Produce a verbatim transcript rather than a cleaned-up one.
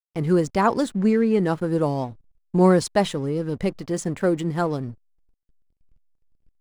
and who is doubtless weary enough of it all, more especially of Epictetus and Trojan Helen.